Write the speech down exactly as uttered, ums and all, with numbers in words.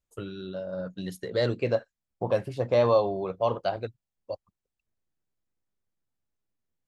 في ال- في الاستقبال وكده، وكان في شكاوى والحوار بتاع هجرة.